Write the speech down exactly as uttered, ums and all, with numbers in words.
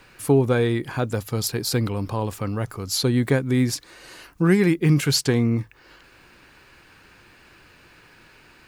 before they had their first hit single on Parlophone Records. So you get these really interesting